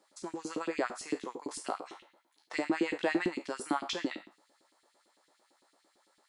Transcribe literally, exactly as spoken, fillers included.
smo uz varijacije drugog stava. Tema je plemenita značenje.